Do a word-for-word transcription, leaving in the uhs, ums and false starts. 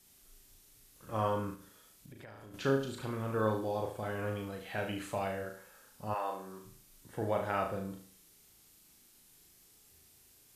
Um, the Catholic Church is coming under a lot of fire, and I mean like heavy fire, um, for what happened.